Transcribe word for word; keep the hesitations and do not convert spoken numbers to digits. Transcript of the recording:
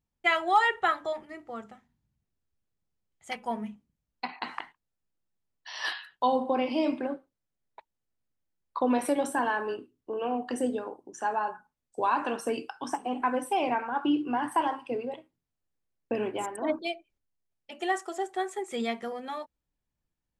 Se aguó el pan con... No importa, se come. O, por ejemplo, comerse los salami, uno, qué sé yo, usaba cuatro o seis, o sea, a veces era más, vi- más salami que víveres, pero ya no. Oye, es que las cosas tan sencillas que uno